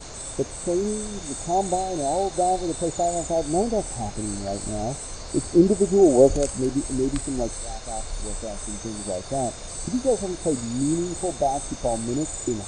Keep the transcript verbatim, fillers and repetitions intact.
training, the combine, all down over the place, five on five, none of that's happening right now. It's individual workouts, maybe maybe some like flat off workouts and things like that. If you guys haven't played meaningful basketball minutes in